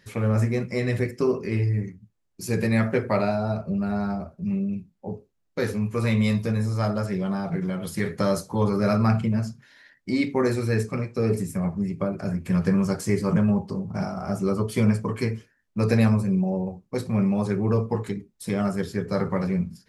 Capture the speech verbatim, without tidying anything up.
El problema es que en, en efecto eh, se tenía preparada una, un, o, pues, un procedimiento en esa sala, se iban a arreglar ciertas cosas de las máquinas y por eso se desconectó del sistema principal, así que no tenemos acceso remoto a, a las opciones porque lo teníamos en modo, pues como en modo seguro porque se iban a hacer ciertas reparaciones.